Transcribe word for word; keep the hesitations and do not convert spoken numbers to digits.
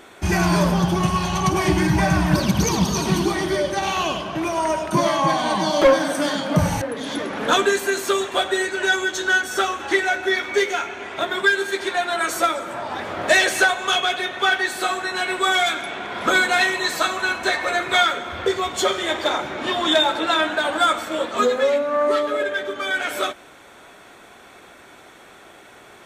Now this is Super Big, the original sound, Killer Grave Digger. I'm ready to kill another sound. There's some mob of the baddest sound in the world. Murder any sound and take with them girl. Big up Jamaica, New York, London, Rockford. What do you mean? What do you mean to make a murder sound?